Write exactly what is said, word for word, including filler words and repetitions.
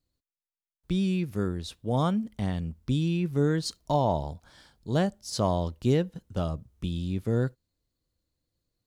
Beavers one and beavers all, let's all give the beaver